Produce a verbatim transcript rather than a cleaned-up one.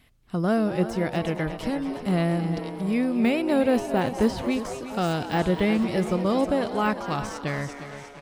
Hello, it's your editor Kim, and you may notice that this week's uh, editing is a little bit lackluster.